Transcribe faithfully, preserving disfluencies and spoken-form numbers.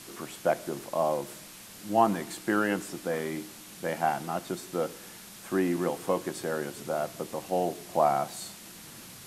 perspective of, one, the experience that they, they had, not just the three real focus areas of that, but the whole class.